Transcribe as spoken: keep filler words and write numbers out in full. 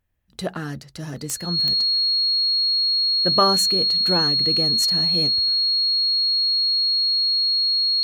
to add to her discomfort. The basket dragged against her hip.